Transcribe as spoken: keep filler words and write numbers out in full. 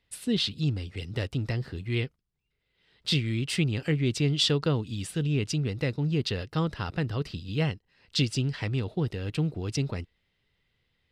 四十亿美元的订单合约。至于去年二月间收购以色列晶圆代工业者高塔半导体一案，至今还没有获得中国监管。